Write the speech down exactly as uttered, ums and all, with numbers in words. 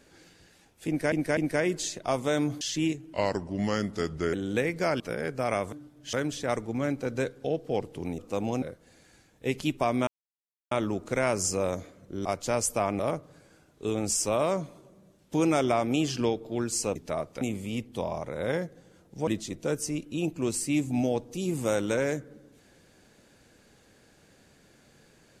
Fiindcă, fiindcă aici avem și argumente de legalitate, dar avem și argumente de oportunitate. Echipa mea lucrează la această ană, însă până la mijlocul săptămânii viitoare vor licitații inclusiv motivele